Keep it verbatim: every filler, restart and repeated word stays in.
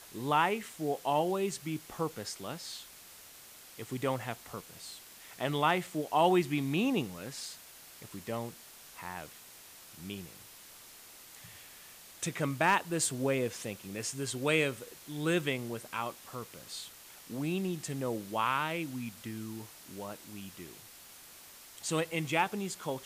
life will always be purposeless if we don't have purpose. And life will always be meaningless if we don't have meaning. To combat this way of thinking, this, this way of living without purpose, we need to know why we do what we do. So in Japanese culture,